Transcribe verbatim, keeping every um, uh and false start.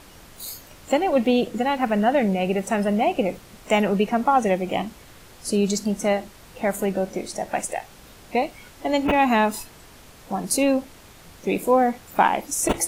then it would be, then I'd have another negative times a negative. Then it would become positive again. So you just need to carefully go through step by step. Okay? And then here I have one, two, three, four, five, six